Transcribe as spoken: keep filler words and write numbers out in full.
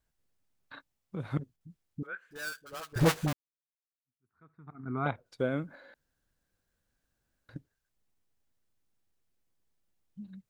بس يعني الواحد بيحس بتخفف عن الواحد، فاهم.